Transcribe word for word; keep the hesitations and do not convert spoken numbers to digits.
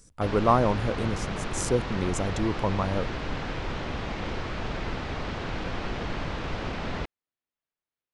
I rely on her innocence as certainly as I do upon my own.